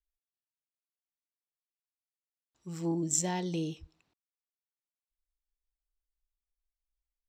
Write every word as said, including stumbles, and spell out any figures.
Vous allez.